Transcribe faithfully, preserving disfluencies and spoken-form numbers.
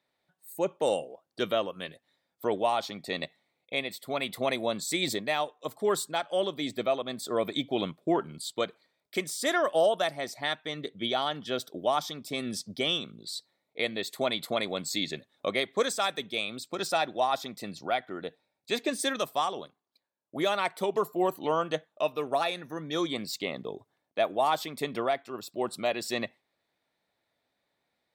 football development for Washington in its twenty twenty-one season. Now, of course, not all of these developments are of equal importance, but consider all that has happened beyond just Washington's games in this twenty twenty-one season. Okay, put aside the games, put aside Washington's record, just consider the following. We on October fourth learned of the Ryan Vermillion scandal, that Washington director of sports medicine